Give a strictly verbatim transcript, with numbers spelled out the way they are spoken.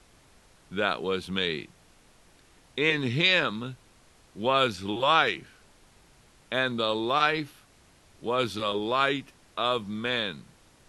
that was made. In him was life, and the life was the light of men.